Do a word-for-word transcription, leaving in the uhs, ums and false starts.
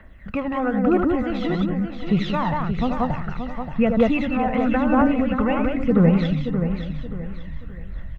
Given her a good position, she shall be possessed, yet treated her invaluably with great consideration.